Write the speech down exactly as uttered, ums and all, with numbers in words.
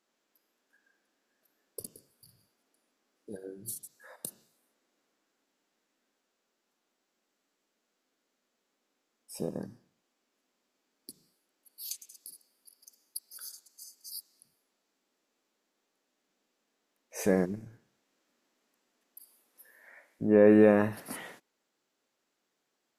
Um, seven. Seven. Yeah, yeah.